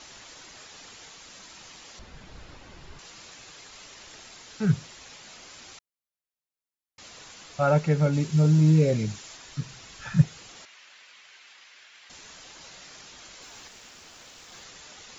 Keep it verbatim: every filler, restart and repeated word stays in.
Hmm, para que no, li- no lideren.